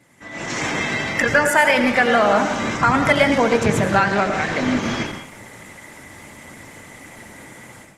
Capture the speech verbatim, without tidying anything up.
క్రితంసారి ఎన్నికల్లో పవన్ కళ్యాణ్ పోటీ చేశారు గాజువాక నుండి.